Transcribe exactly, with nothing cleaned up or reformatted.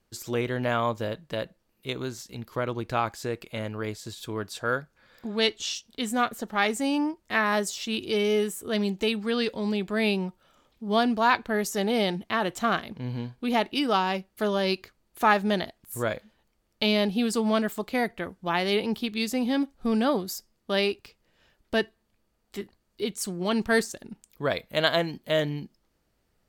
later now that, that it was incredibly toxic and racist towards her. Which is not surprising, as she is, I mean, they really only bring one black person in at a time. Mm-hmm. We had Eli for like five minutes. Right. And he was a wonderful character. Why they didn't keep using him, who knows? Like, but th- it's one person. Right. And, and, and